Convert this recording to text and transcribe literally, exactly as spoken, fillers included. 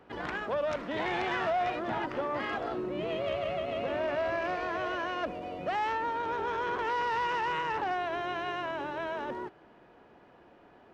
What a deal of